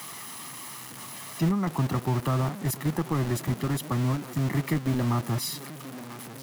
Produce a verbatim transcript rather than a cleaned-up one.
Tiene una contraportada escrita por el escritor español Enrique Vila-Matas.